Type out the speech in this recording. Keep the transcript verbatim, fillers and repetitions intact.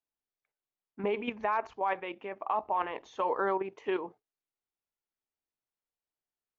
Maybe that's why they give up on it so early too.